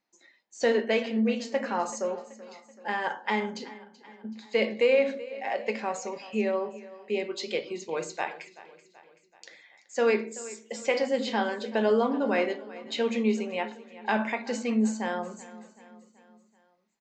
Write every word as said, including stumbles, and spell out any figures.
so that they can reach the castle, uh, and there at the castle he'll be able to get his voice back. So it's set as a challenge, but along the way the children using the app are practicing the sounds